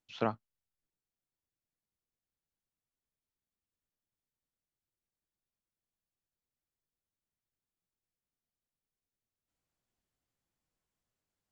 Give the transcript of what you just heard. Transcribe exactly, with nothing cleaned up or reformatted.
بسرعة.